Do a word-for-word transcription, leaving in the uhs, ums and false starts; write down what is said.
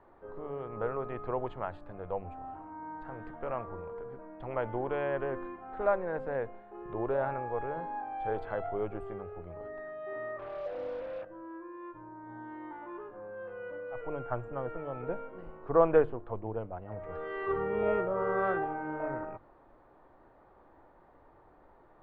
그 멜로디 들어보시면 아실 텐데 너무 좋아요. 참 특별한 곡인 것 같아요. 정말 노래를, 클라리넷에 노래하는 거를 제일 잘 보여줄 수 있는 곡인 것 같아요. 악보는 단순하게 생겼는데 네. 그런 데일수록 더 노래를 많이 하면 좋아요.